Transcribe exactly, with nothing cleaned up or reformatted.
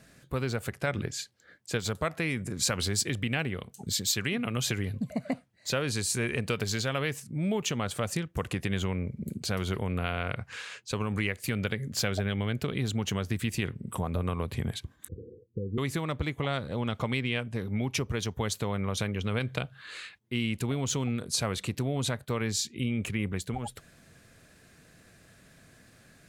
puedes afectarles. O sea, esa parte, ¿sabes? Es, es binario. ¿Se ríen o no se ríen? ¿Sabes? Es, entonces es a la vez mucho más fácil porque tienes un, ¿sabes? Una, ¿sabes? Una reacción, de, ¿sabes? En el momento, y es mucho más difícil cuando no lo tienes. Yo hice una película, una comedia de mucho presupuesto en los años noventa y tuvimos un, ¿sabes? Que tuvimos actores increíbles. Tuvimos